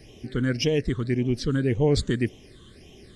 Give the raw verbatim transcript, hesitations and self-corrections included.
energetico, di riduzione dei costi, di